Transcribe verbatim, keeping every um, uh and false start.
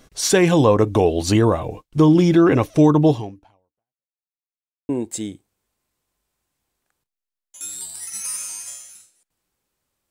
Say hello to Goal Zero, the leader in affordable home power. うんち